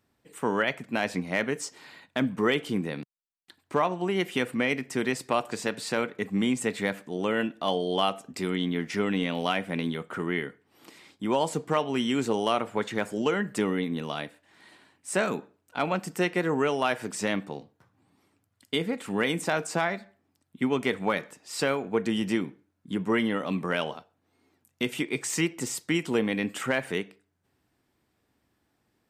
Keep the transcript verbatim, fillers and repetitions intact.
for recognizing habits and breaking them. Probably if you have made it to this podcast episode, it means that you have learned a lot during your journey in life and in your career. You also probably use a lot of what you have learned during your life. So, I want to take it a real life example. If it rains outside, you will get wet. So, what do you do? You bring your umbrella. If you exceed the speed limit in traffic,